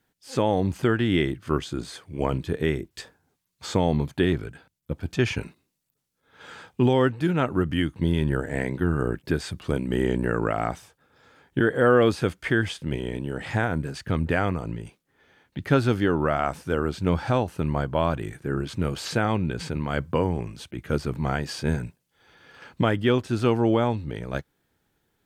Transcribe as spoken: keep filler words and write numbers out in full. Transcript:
Psalm thirty-eight, verses one to eight. Psalm of David, a petition. Lord, do not rebuke me in your anger or discipline me in your wrath. Your arrows have pierced me, and your hand has come down on me. Because of your wrath, there is no health in my body. There is no soundness in my bones because of my sin. My guilt has overwhelmed me like